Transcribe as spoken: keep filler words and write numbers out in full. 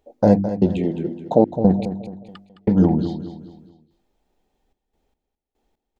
Incrédule, convaincu, ébloui.